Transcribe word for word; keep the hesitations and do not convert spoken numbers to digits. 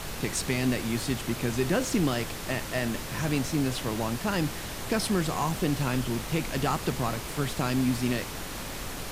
to expand that usage, because it does seem like, and having seen this for a long time, customers oftentimes will take adopt a product first time using it